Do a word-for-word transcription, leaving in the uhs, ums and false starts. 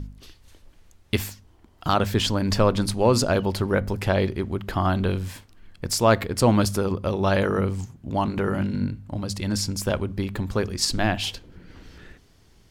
if artificial intelligence was able to replicate, it would kind of, it's like, it's almost a, a layer of wonder and almost innocence that would be completely smashed.